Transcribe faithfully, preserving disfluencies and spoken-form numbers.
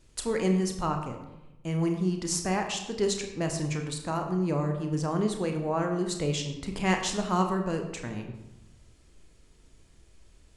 were in his pocket, and when he dispatched the district messenger to Scotland Yard, he was on his way to Waterloo Station to catch the Havre boat train.